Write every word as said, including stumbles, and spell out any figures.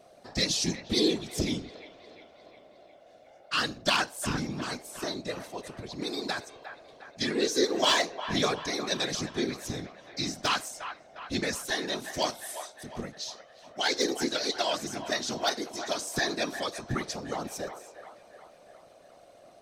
there should be unity. And that's how he might send them forth to preach. Meaning that the reason why he ordained them that they should be with him is that he may send them forth to preach. Why didn't he just, if that was his intention, why didn't he just send them forth to preach from the onset?